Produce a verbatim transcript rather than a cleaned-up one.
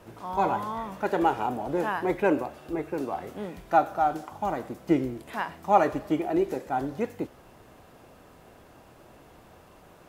ข้อไหล่ก็จะมาหาหมอด้วยไม่เคลื่อนไหวไม่เคลื่อนไหวกับการข้อไหล่ติดจริงข้อไหล่ติดจริงอันนี้เกิดการยึดติด